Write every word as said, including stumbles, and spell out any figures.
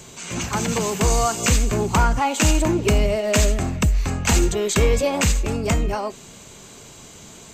看波波，晴空花开水中月，弹指世间云烟飘。